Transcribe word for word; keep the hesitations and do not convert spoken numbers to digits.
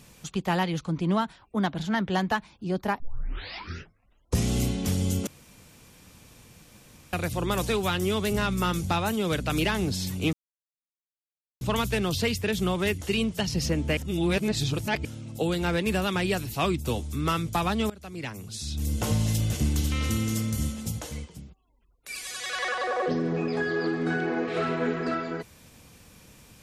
hospitalarios. Continúa una persona en planta y otra... Reformar o teu baño, ven a Mampabaño Bertamiráns. Infórmate no seis tres nove, treinta, sesenta e un ou en Avenida da Maía dezaoito, Mampabaño Bertamiráns.